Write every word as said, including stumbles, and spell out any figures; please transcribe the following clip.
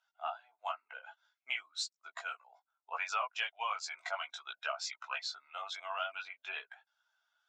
I wonder, mused the colonel, what his object was in coming to the Darcy place and nosing around as he did.